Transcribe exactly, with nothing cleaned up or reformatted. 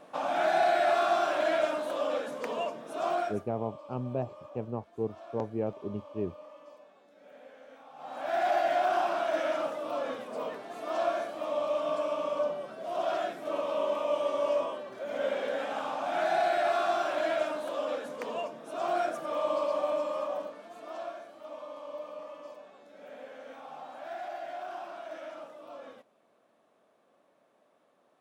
Fe gafodd ambell gefnogwr brofiad unigryw.